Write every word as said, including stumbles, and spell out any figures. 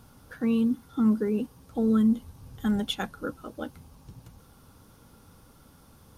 Ukraine, Hungary, Poland, and the Czech Republic.